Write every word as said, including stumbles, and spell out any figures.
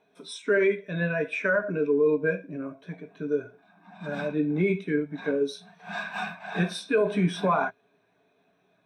straight, and then I sharpened it a little bit, you know, took it to the, uh, I didn't need to because it's still too slack.